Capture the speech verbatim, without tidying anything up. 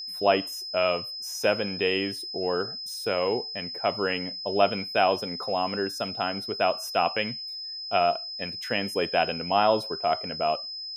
flights of seven days or so and covering eleven thousand kilometers sometimes without stopping. Uh, and to translate that into miles, we're talking about